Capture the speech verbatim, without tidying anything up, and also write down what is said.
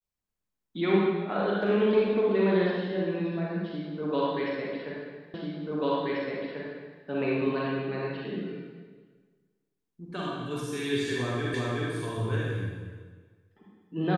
E eu, ah, eu também não tenho problema de assistir animes mais antigos. Eu gosto da estética, eu gosto da estética também dos animes mais antigos. Então, você chegou a ver o Solo Leveling?